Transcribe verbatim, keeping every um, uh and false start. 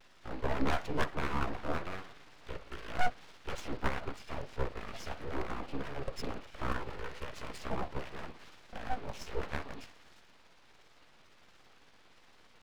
I'm going back to work now. Get some balance done for the second round to know what's on fire with it. So I'm still up with them. We'll see what happens.